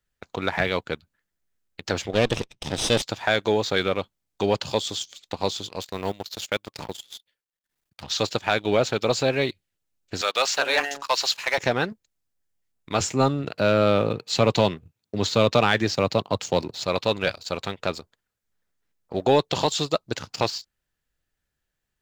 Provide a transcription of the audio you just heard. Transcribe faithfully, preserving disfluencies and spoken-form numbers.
كل حاجه وكده. انت مش مجرد اتخصصت في حاجه جوه صيدله، جوه تخصص في تخصص اصلا هو مستشفيات التخصص، تخصصت في حاجه جواها صيدله سريه. في صيدله سريه تمام. هتتخصص في حاجه كمان، مثلا آه سرطان، ومش سرطان عادي، سرطان اطفال، سرطان رئه، سرطان كذا. وجوه التخصص ده بتتخصص